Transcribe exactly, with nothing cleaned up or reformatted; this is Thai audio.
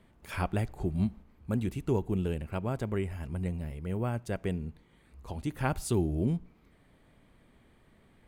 คาร์บแรกคุ้มมันอยู่ที่ตัวคุณเลยนะครับว่าจะบริหารมันยังไงไม่ว่าจะเป็นของที่คาร์บสูง